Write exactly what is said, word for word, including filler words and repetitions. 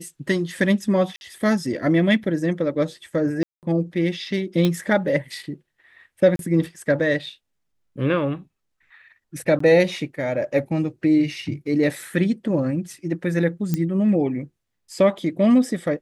tem diferentes modos de fazer. A minha mãe, por exemplo, ela gosta de fazer com peixe em escabeche. Sabe o que significa escabeche? Não. Escabeche, cara, é quando o peixe ele é frito antes e depois ele é cozido no molho. Só que como se faz